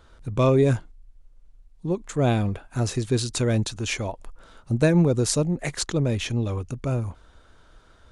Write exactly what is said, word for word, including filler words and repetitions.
The bowyer looked round as his visitor entered the shop, and then with a sudden exclamation lowered the bow.